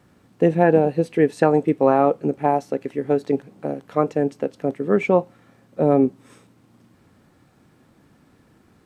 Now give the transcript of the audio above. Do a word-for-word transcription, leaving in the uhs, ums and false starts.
They've had a history of selling people out in the past, like if you're hosting uh, content that's controversial. Um,